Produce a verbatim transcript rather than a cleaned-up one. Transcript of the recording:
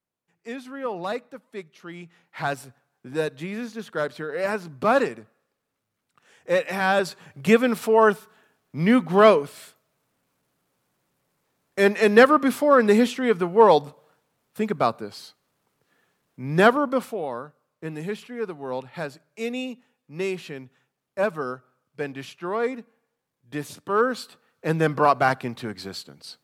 Israel, like the fig tree has that Jesus describes here, it has budded. It has given forth new growth. And, and never before in the history of the world, think about this, never before in the history of the world has any nation ever been destroyed, dispersed, and then brought back into existence.